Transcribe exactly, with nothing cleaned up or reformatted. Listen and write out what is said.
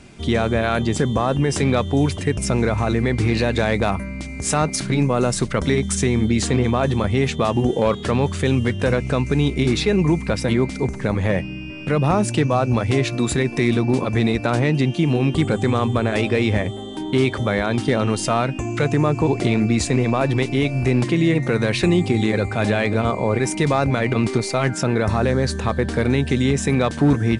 किया गया, जिसे बाद में सिंगापुर स्थित संग्रहालय में भेजा जाएगा। सात स्क्रीन वाला सुपरप्लेक्स एमबी सिनेमाज महेश बाबू और प्रमुख फिल्म वितरक कंपनी एशियन ग्रुप का संयुक्त उपक्रम है। प्रभास के बाद महेश दूसरे तेलुगु अभिनेता हैं जिनकी मोम की प्रतिमा बनाई गई है। एक बयान के अनुसार प्रतिमा को एमबी सिनेमाज में एक दिन के लिए प्रदर्शनी के लिए रखा जाएगा और इसके बाद मैडम तुसाड संग्रहालय में स्थापित करने के लिए सिंगापुर भेज